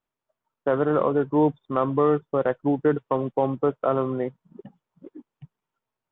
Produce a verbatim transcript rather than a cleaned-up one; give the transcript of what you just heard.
Several of the troupe's members were recruited from Compass alumni.